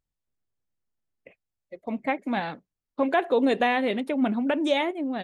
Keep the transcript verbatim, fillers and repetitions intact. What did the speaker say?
phong cách mà phong cách của người ta thì nói chung mình không đánh giá, nhưng mà